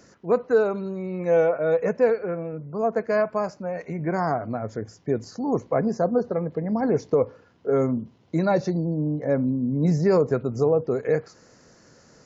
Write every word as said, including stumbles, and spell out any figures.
Вот это была такая опасная игра наших спецслужб. Они, с одной стороны, понимали, что иначе не сделать этот золотой экспорт.